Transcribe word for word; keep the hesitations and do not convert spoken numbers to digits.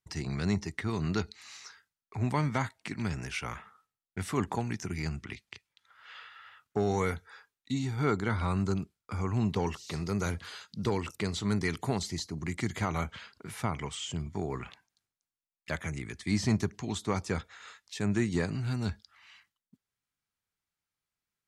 någonting men inte kunde. Hon var en vacker människa med fullkomligt ren blick. Och i högra handen höll hon dolken, den där dolken som en del konsthistoriker kallar fallossymbol. Jag kan givetvis inte påstå att jag kände igen henne.